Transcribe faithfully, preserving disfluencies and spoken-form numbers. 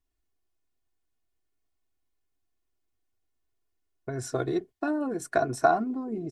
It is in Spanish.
Pues ahorita descansando y